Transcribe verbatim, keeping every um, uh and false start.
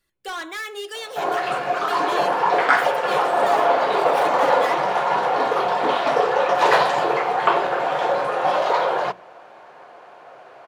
ก่อนหน้านี้ก็ยังเห็นทั้งเด็กๆที่จะไม่รู้เลย